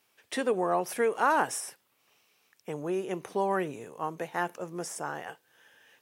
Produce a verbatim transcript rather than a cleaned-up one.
to the world through us. And we implore you on behalf of Messiah